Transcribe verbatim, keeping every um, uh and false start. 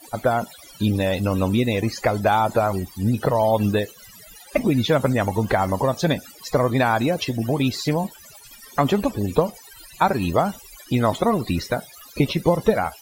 in, non, non viene riscaldata, in microonde, e quindi ce la prendiamo con calma, colazione straordinaria, cibo buonissimo. A un certo punto arriva il nostro autista che ci porterà